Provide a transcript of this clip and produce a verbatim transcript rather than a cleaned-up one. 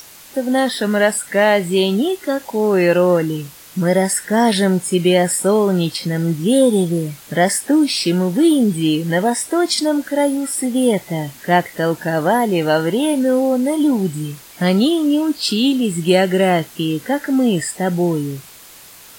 В нашем рассказе никакой роли. Мы расскажем тебе о солнечном дереве, растущем в Индии на восточном краю света, как толковали во время оно люди. Они не учились географии, как мы с тобою.